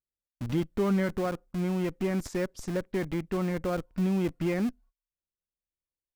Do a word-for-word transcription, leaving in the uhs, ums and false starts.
Ditto network new A P N shape. Select a Ditto network new A P N.